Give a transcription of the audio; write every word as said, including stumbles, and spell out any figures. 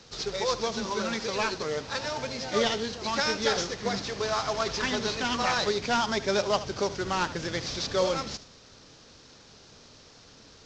Supporters it wasn't funny to laugh at him. I know, but he's got, he, has his he can't view. ask the question without waiting I for the reply. That, but you can't make a little off-the-cuff remark as if it's just going... Well,